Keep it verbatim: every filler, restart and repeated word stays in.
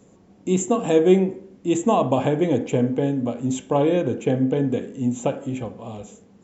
it's not having it's not about having a champion but inspire the champion that inside each of us